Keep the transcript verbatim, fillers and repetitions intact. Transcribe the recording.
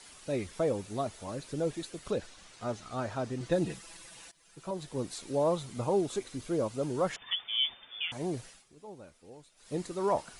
They failed likewise to notice the cliff, as I had intended. The consequence was the whole sixty-three of them rushed with all their force into the rock.